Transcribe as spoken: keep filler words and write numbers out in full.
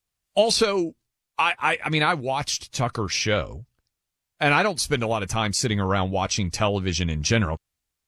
Also, I, I, I mean, I watched Tucker's show, and I don't spend a lot of time sitting around watching television in general.